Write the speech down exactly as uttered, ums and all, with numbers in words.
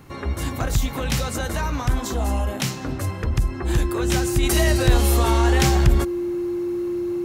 Farci qualcosa da mangiare, cosa si deve fare?